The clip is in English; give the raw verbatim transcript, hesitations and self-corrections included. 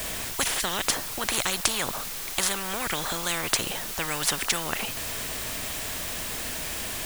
With thought, with the ideal, is immortal hilarity, the rose of joy.